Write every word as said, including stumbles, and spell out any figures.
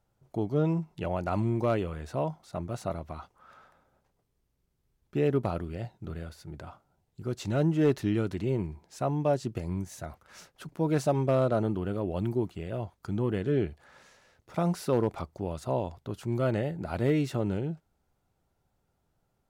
곡은 영화 남과 여에서 삼바 사라바, 피에르 바루의 노래였습니다. 이거 지난주에 들려드린 삼바지 뱅상, 축복의 삼바라는 노래가 원곡이에요. 그 노래를 프랑스어로 바꾸어서 또 중간에 나레이션을